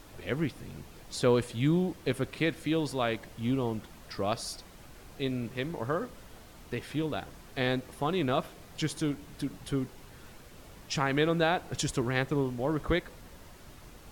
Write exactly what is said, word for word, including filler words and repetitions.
everything. So if you if a kid feels like you don't trust in him or her, they feel that. And funny enough, just to to, to chime in on that, just to rant a little more real quick,